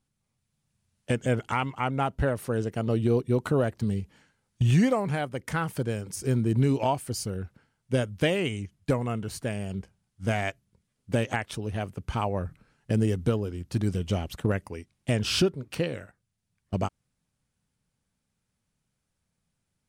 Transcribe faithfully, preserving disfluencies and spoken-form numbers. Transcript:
and, and I'm I'm not paraphrasing, I know you'll you'll correct me, you don't have the confidence in the new officer that they don't understand that they actually have the power and the ability to do their jobs correctly and shouldn't care about